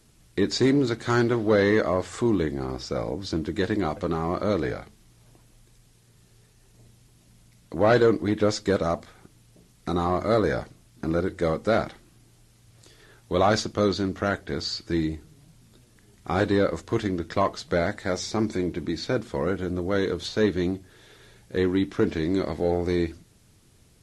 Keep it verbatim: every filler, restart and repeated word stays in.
It seems a kind of way of fooling ourselves into getting up an hour earlier. Why don't we just get up an hour earlier and let it go at that? Well, I suppose in practice the idea of putting the clocks back has something to be said for it in the way of saving a reprinting of all the